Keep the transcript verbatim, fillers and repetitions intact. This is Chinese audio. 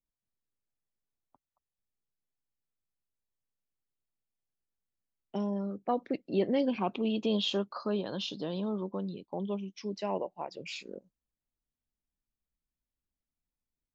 嗯，倒不也那个还不一定是科研的时间，因为如果你工作是助教的话，就是